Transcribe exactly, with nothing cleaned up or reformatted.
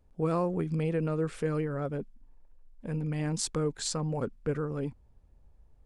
Well, we've made another failure of it." And the man spoke somewhat bitterly.